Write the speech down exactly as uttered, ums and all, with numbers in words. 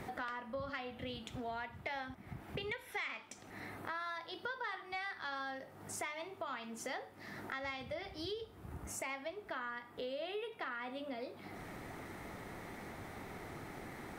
Carbohydrate, water, പിന്നെ fat. ഇപ്പോൾ പറഞ്ഞ സെവൻ പോയിൻറ്റ്സ്, അതായത് ഈ സെവൻ കാ ഏഴ് കാര്യങ്ങൾ